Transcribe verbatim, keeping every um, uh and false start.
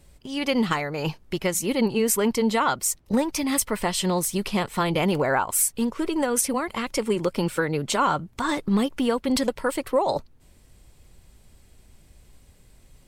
You didn't hire me because you didn't use LinkedIn Jobs. LinkedIn has professionals you can't find anywhere else, including those who aren't actively looking for a new job, but might be open to the perfect role.